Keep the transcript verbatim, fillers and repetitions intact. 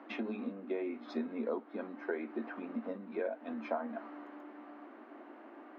initially engaged in the opium trade between India and China.